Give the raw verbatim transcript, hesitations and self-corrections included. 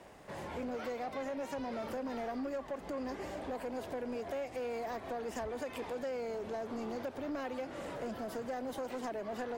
y nos llega pues en este momento de manera muy oportuna, lo que nos permite eh, actualizar los equipos de las niñas de primaria. Entonces ya nosotros haremos el,